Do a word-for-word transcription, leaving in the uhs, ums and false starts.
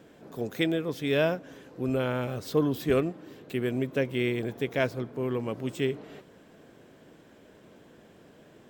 con generosidad una solución que permita que en este caso el pueblo mapuche